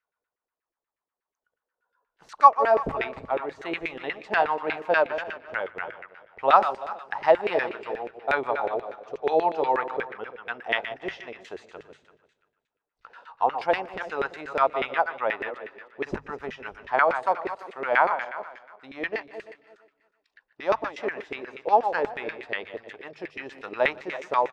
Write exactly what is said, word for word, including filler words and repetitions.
Scott Road Fleet are receiving an internal refurbishment programme, plus a heavy overhaul, overhaul to all door equipment and air conditioning systems. On-train facilities are being upgraded with the provision of power sockets throughout the units. The opportunity is also being taken to introduce the latest solid